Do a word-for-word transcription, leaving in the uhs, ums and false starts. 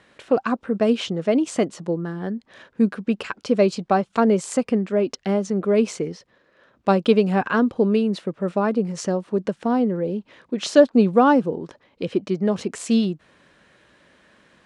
full approbation of any sensible man who could be captivated by Fanny's second-rate airs and graces, by giving her ample means for providing herself with the finery which certainly rivalled, if it did not exceed,